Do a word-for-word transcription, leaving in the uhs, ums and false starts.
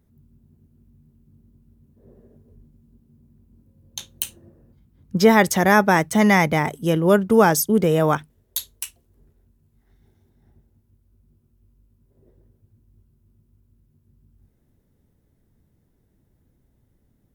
Jihar Taraba tana da yalwar duwatsu da yawa.